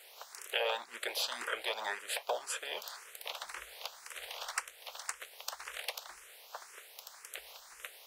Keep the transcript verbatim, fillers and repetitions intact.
And you can see I'm getting a response here.